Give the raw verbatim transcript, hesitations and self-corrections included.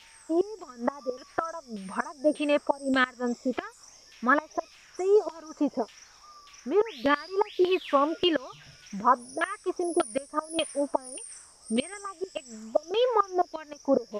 यी भन्दा धेरै तडक भडक देखिने परिमार्जनसित मलाई सच्चै अरुचि छ। मेरो गाडीलाई केही चम्किलो भद्दा किसिमको देखाउने उपाय मेरा लागि एकदमै मन नपर्ने कुरो हो।